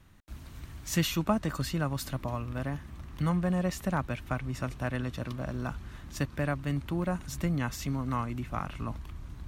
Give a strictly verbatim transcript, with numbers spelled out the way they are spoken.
Se sciupate così la vostra polvere, non ve ne resterà per farvi saltare le cervella, se per avventura sdegnassimo noi di farlo.